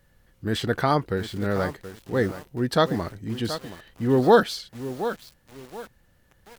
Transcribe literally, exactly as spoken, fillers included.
Mission accomplished. And they're like, wait, what are you talking about? You just, you were worse. You were worse.